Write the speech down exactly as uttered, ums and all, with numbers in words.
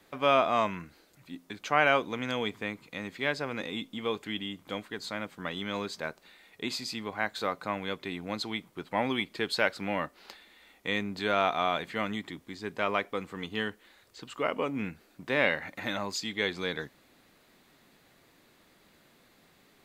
Have a, um, if you try it out, let me know what you think. And if you guys have an Evo three D, don't forget to sign up for my email list at A C C Evo Hacks dot com. We update you once a week with one of the week tips, hacks, and more. And uh, uh, if you're on YouTube, please hit that like button for me here, subscribe button there, and I'll see you guys later.